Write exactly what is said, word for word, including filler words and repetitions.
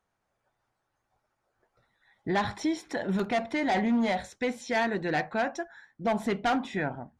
L'artiste veut capter la lumière spéciale de la côte dans ses peintures.